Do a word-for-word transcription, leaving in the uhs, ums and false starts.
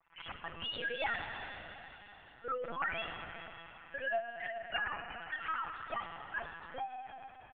คนนี้หรือยังรู้ไหมเรื่องราวข่าวใหญ่ไปแล้ว